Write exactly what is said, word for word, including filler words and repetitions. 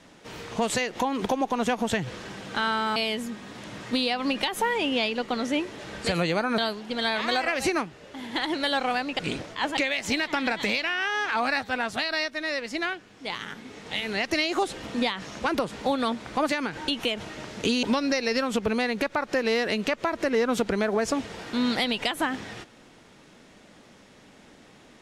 José, ¿cómo conoció a José? Uh, es, vivía por mi casa y ahí lo conocí. ¿Se lo llevaron? A... Me lo, ah, me lo robé. ¿Vecino? Me lo robé a mi casa. ¿Qué vecina tan ratera? Ahora hasta la suegra ya tiene de vecina. Ya. Bueno, ¿ya tiene hijos? Ya. ¿Cuántos? Uno. ¿Cómo se llama? Iker. ¿Y dónde le dieron su primer, en qué parte le, en qué parte le dieron su primer hueso? Mm, en mi casa.